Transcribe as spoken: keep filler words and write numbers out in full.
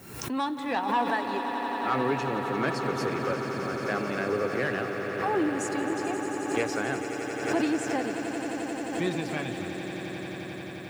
Montreal, how about you? I'm originally from Mexico City, but my family and I live up here now. Oh, are you a student here? Yes, I am. What do you study? Business management.